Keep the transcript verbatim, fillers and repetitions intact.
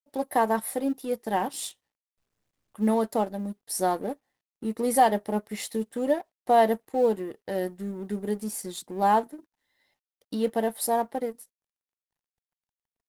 placada à frente e atrás, que não a torna muito pesada, e utilizar a própria estrutura para pôr uh, do, dobradiças de lado e a parafusar à parede.